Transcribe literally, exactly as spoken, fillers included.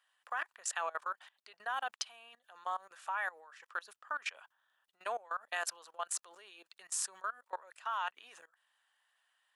Practice, however, did not obtain among the fire worshippers of Persia, nor, as was once believed, in Sumer or Akkad either.